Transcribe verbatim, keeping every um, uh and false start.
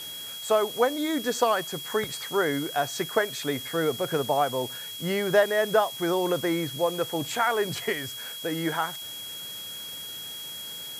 So when you decide to preach through, uh, sequentially through a book of the Bible, you then end up with all of these wonderful challenges that you have